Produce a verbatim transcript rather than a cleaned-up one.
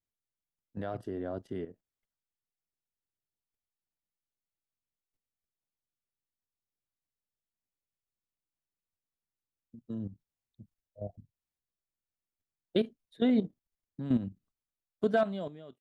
了解了解。嗯，哦，诶，所以，嗯，不知道你有没有